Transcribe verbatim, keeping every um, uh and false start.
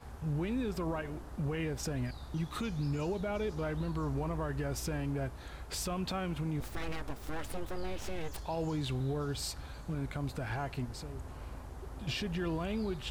When is the right way of saying it? You could know about it, but I remember one of our guests saying that sometimes when you find out the first information, it's always worse when it comes to hacking. So should your language